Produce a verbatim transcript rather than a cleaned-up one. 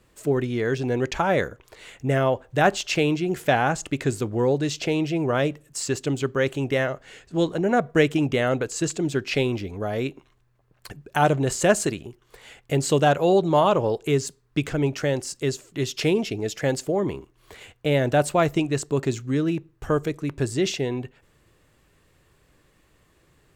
forty years and then retire. Now, that's changing fast because the world is changing, right? Systems are breaking down. Well, they're not breaking down, but systems are changing, right? Out of necessity. And so that old model is becoming trans is is changing, is transforming. And that's why I think this book is really perfectly positioned